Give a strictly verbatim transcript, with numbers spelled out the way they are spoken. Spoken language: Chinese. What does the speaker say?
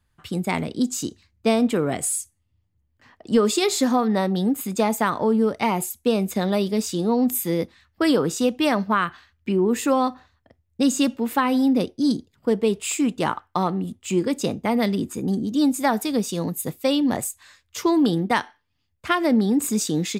拼在了一起 dangerous。 有些时候呢，名词加上 ou-s 变成了一个形容词，会有一些变化，比如说那些不发音的 e 会被去掉、哦、举个简单的例子，你一定知道这个形容词 famous 出名的，它的名词形式